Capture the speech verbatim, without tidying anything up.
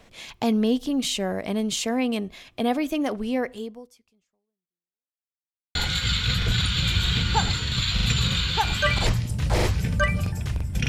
and making sure and ensuring and, and everything that we are able to control.